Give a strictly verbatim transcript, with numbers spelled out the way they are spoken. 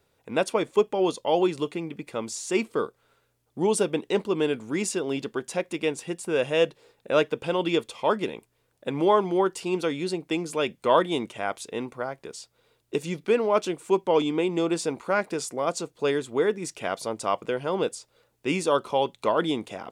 And that's why football was always looking to become safer. Rules have been implemented recently to protect against hits to the head, like the penalty of targeting. And more and more teams are using things like guardian caps in practice. If you've been watching football, you may notice in practice lots of players wear these caps on top of their helmets. These are called guardian caps.